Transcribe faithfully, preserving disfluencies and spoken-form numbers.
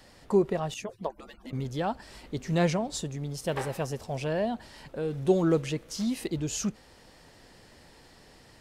Coopération dans le domaine des médias est une agence du ministère des Affaires étrangères euh, dont l'objectif est de soutenir